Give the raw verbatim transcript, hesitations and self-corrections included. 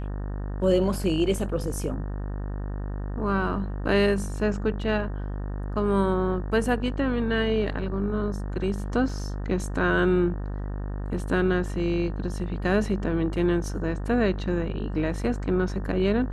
podemos seguir esa procesión. Wow, pues se escucha como, pues aquí también hay algunos cristos que están, que están así crucificados y también tienen su de este, de hecho de iglesias que no se cayeron.